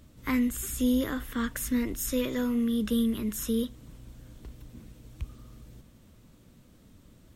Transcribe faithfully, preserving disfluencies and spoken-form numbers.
An si a fak smanh seh lomi ding an si.